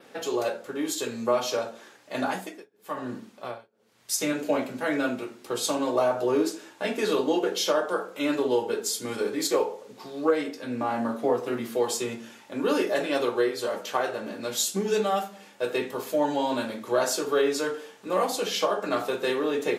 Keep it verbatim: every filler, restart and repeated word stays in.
Gillette, produced in Russia, and I think that from a standpoint, comparing them to Persona Lab Blues, I think these are a little bit sharper and a little bit smoother. These go great in my Mercor thirty-four C, and really any other razor I've tried them in. They're smooth enough that they perform well in an aggressive razor, and they're also sharp enough that they really take